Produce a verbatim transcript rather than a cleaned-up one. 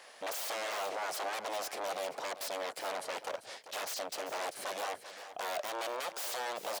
Messiah was a Lebanese-Canadian pop singer, kind of like a Justin Timberlake figure. Uh, and the next song is